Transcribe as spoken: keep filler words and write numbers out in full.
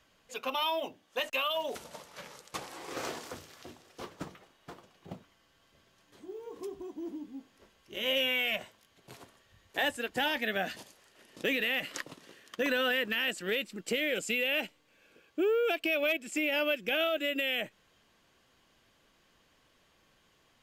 So come on, let's go. Yeah, that's what I'm talking about. Look at that. Look at all that nice rich material, see that? Ooh, I can't wait to see how much gold in there.